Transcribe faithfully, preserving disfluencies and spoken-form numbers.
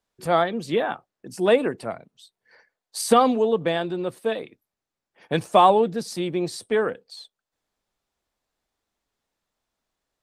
times, yeah, it's later times. Some will abandon the faith and follow deceiving spirits.